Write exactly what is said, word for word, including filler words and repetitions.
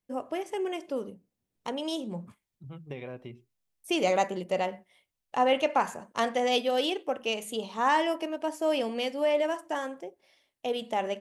Dijo, voy a hacerme un estudio, a mí mismo. Ujú, de gratis. Sí, de gratis, literal. A ver qué pasa. Antes de yo ir, porque si es algo que me pasó y aún me duele bastante, evitar de